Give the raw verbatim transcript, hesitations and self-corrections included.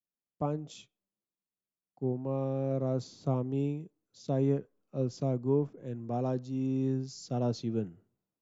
Punch Coomaraswamy Syed Alsagoff and Balaji Sadasivan